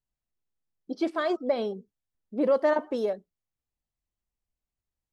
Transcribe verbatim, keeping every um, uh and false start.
E te faz bem. Virou terapia.